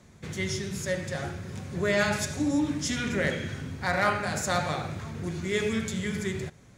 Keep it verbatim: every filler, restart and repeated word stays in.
Education center where school children around Asaba would be able to use it.